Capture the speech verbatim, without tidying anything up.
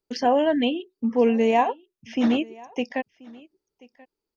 Qualsevol anell booleà finit té característiques.